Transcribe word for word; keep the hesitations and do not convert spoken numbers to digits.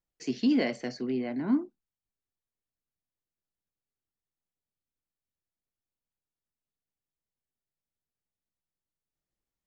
exigida esa subida, ¿no?